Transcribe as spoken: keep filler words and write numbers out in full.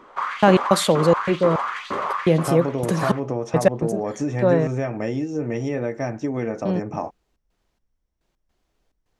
那要守着这个点结果，差不多，差不多，差不多。我之前就是这样，没日没夜的干，就为了早点跑。